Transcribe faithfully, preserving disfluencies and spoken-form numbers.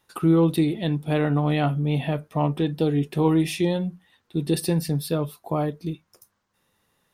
Cruelty and paranoia may have prompted the rhetorician to distance himself quietly.